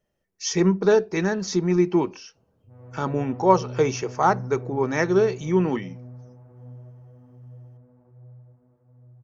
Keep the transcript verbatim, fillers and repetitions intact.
Sempre tenen similituds, amb un cos aixafat de color negre i un ull.